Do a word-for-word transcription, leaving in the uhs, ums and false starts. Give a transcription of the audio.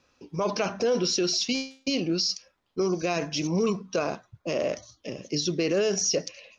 maltratando seus filhos, num lugar de muita é, é, exuberância,